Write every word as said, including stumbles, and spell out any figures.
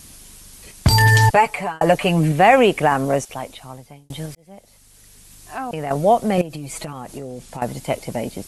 Becca, looking very glamorous, like Charlie's Angels, is it? Oh. There, what made you start your private detective agency?